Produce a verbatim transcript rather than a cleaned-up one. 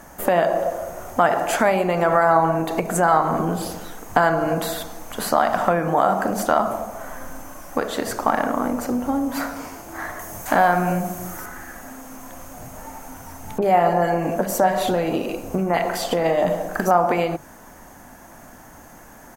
fit like training around exams and just like homework and stuff, which is quite annoying sometimes. um, yeah, and then especially next year, because I'll be in